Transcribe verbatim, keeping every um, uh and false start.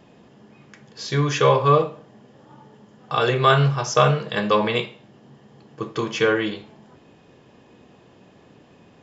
Siew Shaw Her, Aliman Hassan and Dominic Puthucheary